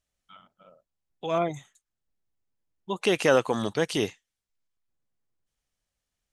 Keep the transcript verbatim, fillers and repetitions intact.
Uai, por que que era comum? Pra quê?